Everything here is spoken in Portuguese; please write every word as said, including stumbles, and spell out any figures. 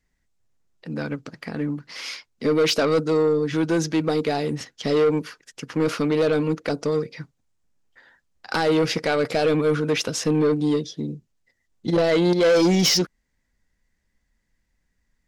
Da hora pra caramba. Eu gostava do Judas Be My Guide, que aí eu, tipo, minha família era muito católica. Aí eu ficava, caramba, o Judas tá sendo meu guia aqui. E aí é isso